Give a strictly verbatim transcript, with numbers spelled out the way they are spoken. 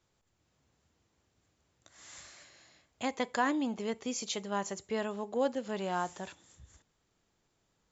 это камень две тысячи двадцать первого года вариатор